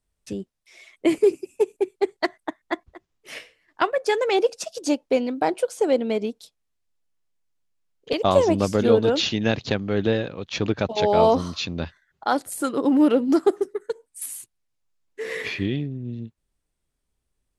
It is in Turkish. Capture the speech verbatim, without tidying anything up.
Şey. Ama canım erik çekecek benim. Ben çok severim erik. Erik yemek Ağzında böyle onu istiyorum. çiğnerken böyle o çığlık atacak ağzının Oh, içinde. atsın umurumda olmaz. Püh.